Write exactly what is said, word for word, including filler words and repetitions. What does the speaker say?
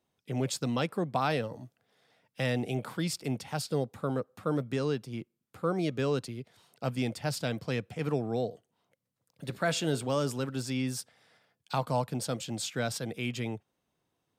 in which the microbiome and increased intestinal perme- permeability, permeability of the intestine play a pivotal role. Depression, as well as liver disease, alcohol consumption, stress, and aging,